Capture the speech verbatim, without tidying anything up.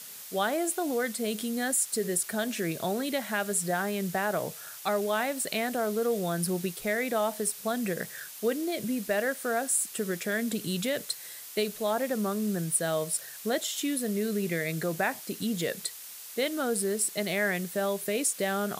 Why is the Lord taking us to this country only to have us die in battle? Our wives and our little ones will be carried off as plunder. Wouldn't it be better for us to return to Egypt?" They plotted among themselves, "Let's choose a new leader and go back to Egypt." Then Moses and Aaron fell face down